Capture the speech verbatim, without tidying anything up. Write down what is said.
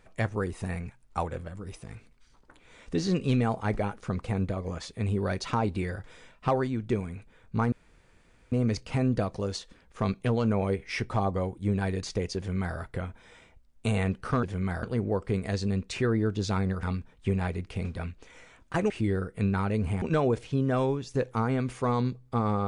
everything out of everything. This is an email I got from Ken Douglas, and he writes, "Hi, dear. How are you doing? My name is Ken Douglas from Illinois, Chicago, United States of America, and currently working as an interior designer from United Kingdom. I don't here in Nottingham. I don't know if he knows that I am from uh